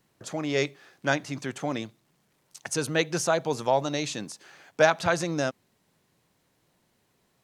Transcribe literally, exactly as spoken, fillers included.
twenty-eight, nineteen through twenty. It says, make disciples of all the nations, baptizing them